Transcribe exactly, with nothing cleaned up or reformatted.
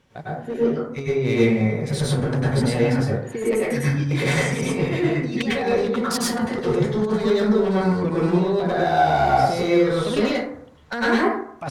¿ah? Eh, esas son preguntas que no se deben hacer. Sí, exacto. Y, y, y nada, ¿y qué pasa ante todo? Estuve fallando con, con un modo para hacer sonido. Ajá.